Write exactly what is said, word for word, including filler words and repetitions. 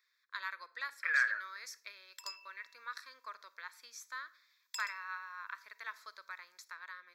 a largo plazo, claro. sino es eh, componer tu imagen cortoplacista para hacerte la foto para Instagram.